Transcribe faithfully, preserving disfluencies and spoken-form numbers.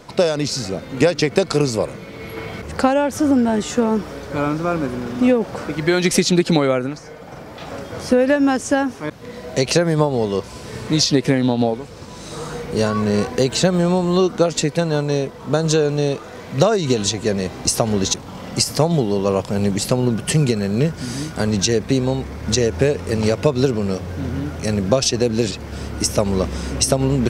Yani işsiz ya. Gerçekten kriz var. Kararsızım ben şu an. Kararınızı vermediniz mi? Yok. Peki bir önceki seçimde kim oy verdiniz? Söylemezsem. Ekrem İmamoğlu. Niçin Ekrem İmamoğlu? Yani Ekrem İmamoğlu gerçekten yani bence yani daha iyi gelecek yani İstanbul için. İstanbul olarak yani İstanbul'un bütün genelini, hı hı, yani C H P İmam C H P yani yapabilir bunu. Hı hı. Yani bahşedebilir İstanbul'a. İstanbul'un